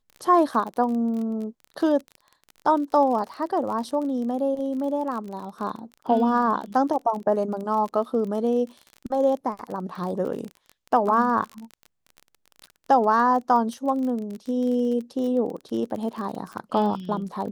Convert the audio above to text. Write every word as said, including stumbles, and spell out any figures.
ใช่ค่ะตรงคือตอนโตอ่ะถ้าเกิดว่าช่วงนี้ไม่ได้ไม่ได้รำแล้วค่ะเพอืราะว่ามตั้งแต่ตองไปเรียนเมืองนอกก็คือไม่ได้ไม่ได้แตะรำไทยเลยแต่อ๋ว่าอแต่ว่าตอนช่วงหนึ่งที่ที่อยู่ที่ประเทศไทยอะค่ะอืก็มรำไทย